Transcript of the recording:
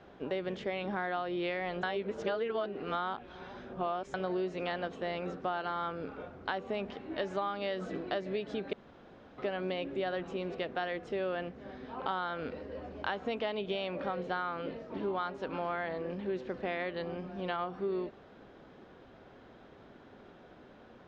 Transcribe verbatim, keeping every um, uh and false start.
They've been training hard all year, and I on the losing end of things, but um, I think as long as as we keep going to make the other teams get better too, and um, I think any game comes down who wants it more and who's prepared, and you know who